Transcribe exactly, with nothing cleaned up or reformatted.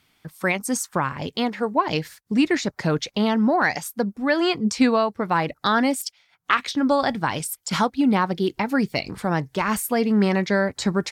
Frances Frye, and her wife, leadership coach Anne Morris. The brilliant duo provide honest, actionable advice to help you navigate everything from a gaslighting manager to return